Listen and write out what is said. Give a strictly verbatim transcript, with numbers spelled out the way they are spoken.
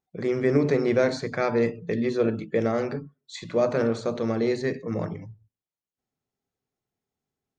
rinvenuta in diverse cave dell'isola di Penang, situata nello stato malese omonimo.